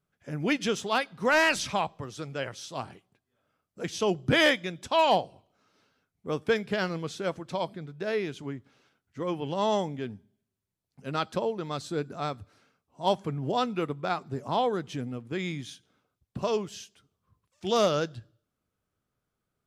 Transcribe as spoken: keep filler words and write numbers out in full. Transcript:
And we just like grasshoppers in their sight. They're so big and tall. Brother Fincan and myself were talking today as we drove along, and and I told him, I said, I've often wondered about the origin of these post-flood